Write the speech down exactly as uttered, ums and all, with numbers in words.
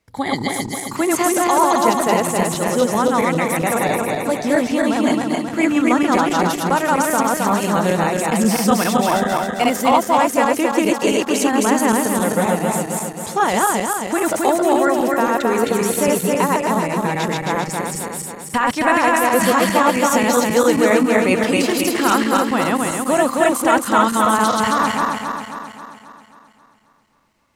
Quinn, Quinn has all Jet Set essentials with one awareness getaway, like European women, premium luggage options, buttermilk sauce, Italian leather bags, and so much more. And it's all priced at fifty to eighty percent less than similar brands. Plus, Quinn is only working with factories that use safe manufacturing practices. Pack your bags with high-quality essentials you'll be wearing your vacations to come. Go to quince dot com slash pack.